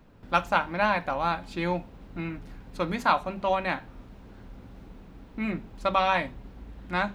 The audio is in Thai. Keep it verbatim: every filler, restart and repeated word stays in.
รักษาไม่ได้แต่ว่าชิลอืมส่วนพี่สาวคนโตเนี่ยอืมสบายนะ